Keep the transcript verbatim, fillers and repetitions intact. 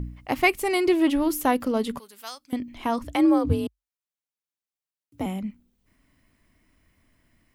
Affects an individual's psychological development, health and well-being. Ban.